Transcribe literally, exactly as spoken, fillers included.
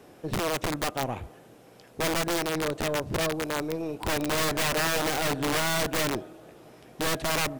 في سورة البقرة والذين يتوفون منكم ويذرون أزواجا يتربصن